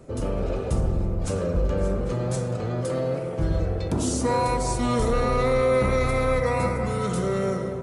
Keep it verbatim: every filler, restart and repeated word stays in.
सांस है